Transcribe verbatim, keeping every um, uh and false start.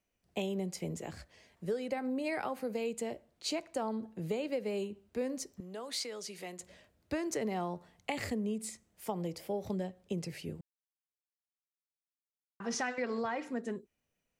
eenentwintig. Wil je daar meer over weten? Check dan w w w punt no sales event punt n l en geniet van dit volgende interview. We zijn weer live met een